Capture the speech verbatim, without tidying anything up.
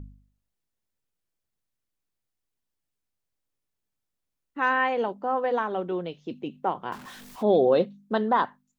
ใช่แล้วก็เวลาเราดูในคลิปติ๊กตอกอ่ะโหยมันแบบ